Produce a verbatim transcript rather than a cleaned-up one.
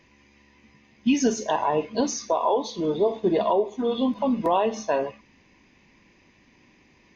Dieses Ereignis war Auslöser für die Auflösung von Dry Cell.